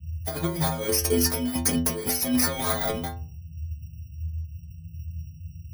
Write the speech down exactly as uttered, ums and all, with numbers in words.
Other host is connected to a central hub.